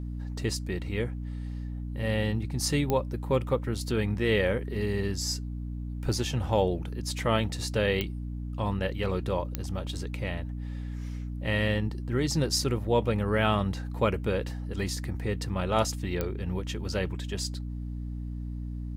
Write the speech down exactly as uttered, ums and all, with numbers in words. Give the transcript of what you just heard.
test bed here, and you can see what the quadcopter is doing there is position hold. It's trying to stay on that yellow dot as much as it can, and the reason it's sort of wobbling around quite a bit, at least compared to my last video in which it was able to just